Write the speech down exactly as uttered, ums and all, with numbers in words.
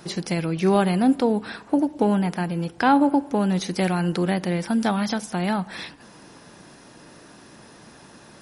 주제로 유월에는 또 호국보훈의 달이니까 호국보훈을 주제로 한 노래들을 선정하셨어요.